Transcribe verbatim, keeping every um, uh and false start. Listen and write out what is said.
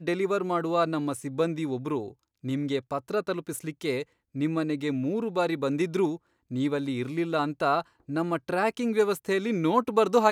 Deliver ಮಾಡುವ ನಮ್ಮ ಸಿಬ್ಬಂದಿ ಒಬ್ರು ನಿಮ್ಗೆ ಪತ್ರ ತಲುಪಿಸ್ಲಿಕ್ಕೆ ನಿಮ್ಮನೆಗೆ ಮೂರು ಬಾರಿ ಬಂದಿದ್ರೂ ನೀವಲ್ಲಿ ಇರ್ಲಿಲ್ಲ ಅಂತ ನಮ್ಮ ಟ್ರ್ಯಾಕಿಂಗ್ ವ್ಯವಸ್ಥೆಲಿ ನೋಟ್ ಬರ್ದು ಹಾಕಿದಾರೆ.